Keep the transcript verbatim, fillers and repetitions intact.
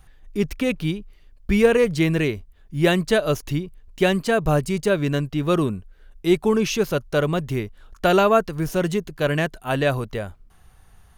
इतके की पियरे जेनरे यांच्या अस्थी त्यांच्या भाचीच्या विनंतीवरून एकोणीसशे सत्तर मध्ये तलावात विसर्जित करण्यात आल्या होत्या.